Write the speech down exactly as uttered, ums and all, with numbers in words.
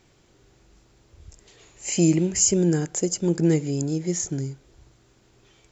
фильм семнадцать мгновений весны